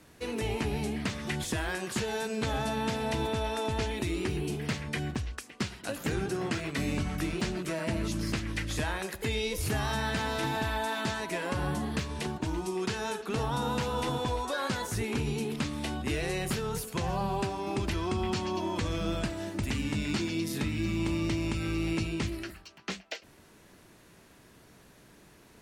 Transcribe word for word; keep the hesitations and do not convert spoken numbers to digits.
Erfüll du mich mit deinem Geist, schenk dein Segen oder Glauben an sie. Jesus, bau du dein Reich.